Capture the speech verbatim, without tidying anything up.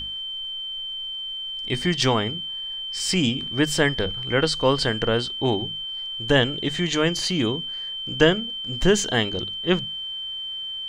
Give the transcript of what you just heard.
If you join C with center, let us call center as O, then if you join C O, then this angle, if